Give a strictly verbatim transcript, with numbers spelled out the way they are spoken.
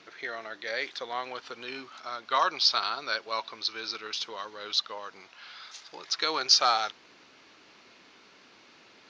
here on our gate, along with a new uh, garden sign that welcomes visitors to our rose garden. So let's go inside.